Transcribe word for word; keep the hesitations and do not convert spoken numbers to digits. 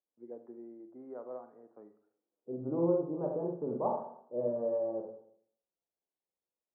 بجد دي دي عبارة عن ايه طيب؟ البلو هول دي مكان في البحر، آه